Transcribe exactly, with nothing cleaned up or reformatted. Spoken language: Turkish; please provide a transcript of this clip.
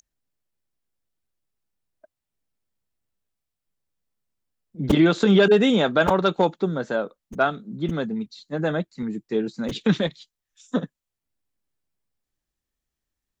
Giriyorsun ya dedin ya, ben orada koptum mesela. Ben girmedim hiç. Ne demek ki müzik teorisine girmek?